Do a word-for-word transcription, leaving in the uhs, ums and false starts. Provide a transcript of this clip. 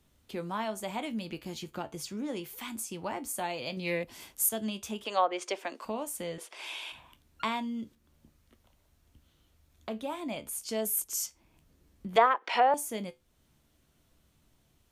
you're miles ahead of me because you've got this really fancy website and you're suddenly taking all these different courses. And again, it's just that person